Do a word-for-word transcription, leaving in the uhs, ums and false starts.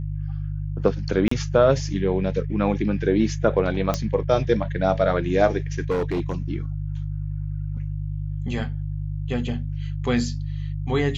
dos entrevistas y luego una, ter- una última entrevista con alguien más importante, más que nada para validar de que esté todo ok contigo. Ya, ya, ya. Pues voy a